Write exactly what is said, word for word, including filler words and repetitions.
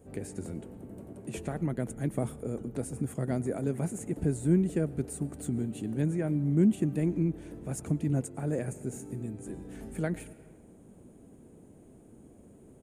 Gäste sind. Ich starte mal ganz einfach, und das ist eine Frage an Sie alle. Was ist Ihr persönlicher Bezug zu München? Wenn Sie an München denken, was kommt Ihnen als allererstes in den Sinn? Vielleicht